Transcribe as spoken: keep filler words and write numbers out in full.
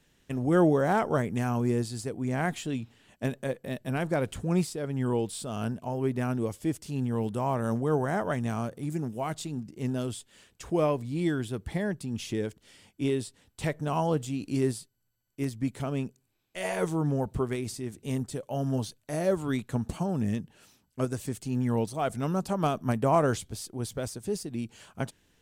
And where we're at right now is, is that we actually, and, and I've got a twenty-seven-year-old son all the way down to a fifteen-year-old daughter. And where we're at right now, even watching in those twelve years of parenting shift, is technology is is becoming ever more pervasive into almost every component of the fifteen-year-old's life. And I'm not talking about my daughter spe- with specificity. I'm